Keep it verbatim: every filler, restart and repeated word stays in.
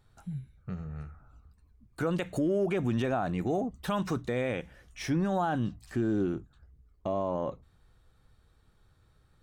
음. 그런데 그게 문제가 아니고 트럼프 때 중요한 그 어